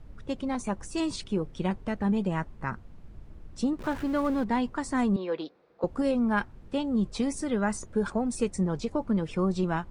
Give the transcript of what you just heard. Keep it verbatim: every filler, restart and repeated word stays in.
的な作戦指揮を嫌ったためであった。鎮火不能の大火災により、黒煙が天に中するワスプ本節の時刻の表示は